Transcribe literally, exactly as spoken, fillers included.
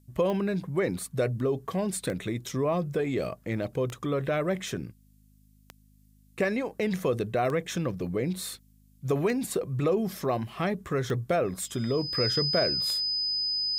permanent winds that blow constantly throughout the year in a particular direction. Can you infer the direction of the winds? The winds blow from high-pressure belts to low-pressure belts.